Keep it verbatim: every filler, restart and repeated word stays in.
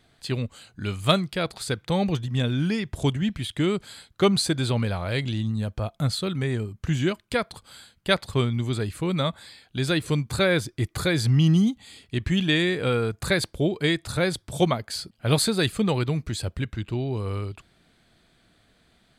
sortiront le vingt-quatre septembre, je dis bien les produits, puisque, comme c'est désormais la règle, il n'y a pas un seul, mais euh, plusieurs, quatre, quatre nouveaux iPhones, hein. Les iPhone treize et treize mini, et puis les euh, treize Pro et treize Pro Max. Alors ces iPhones auraient donc pu s'appeler plutôt... Euh,